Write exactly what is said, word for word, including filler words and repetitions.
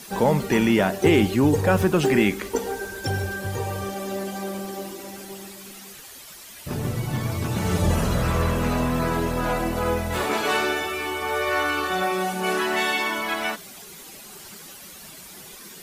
κομ.au κάθετος Greek.